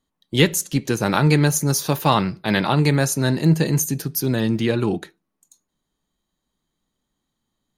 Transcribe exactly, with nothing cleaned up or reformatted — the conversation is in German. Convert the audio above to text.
Jetzt gibt es ein angemessenes Verfahren, einen angemessenen interinstitutionellen Dialog.